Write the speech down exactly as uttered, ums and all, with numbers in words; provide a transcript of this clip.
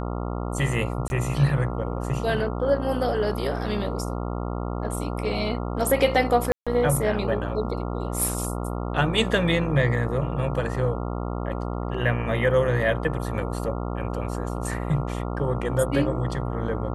Sí, sí, sí, sí, la recuerdo, sí. Bueno, todo el mundo lo odió, a mí me gustó. Así que no sé qué tan confiable Ah, sea mi gusto bueno, en películas. a mí también me agradó, no me pareció la mayor obra de arte, pero sí me gustó. Entonces, como que no tengo Sí, mucho problema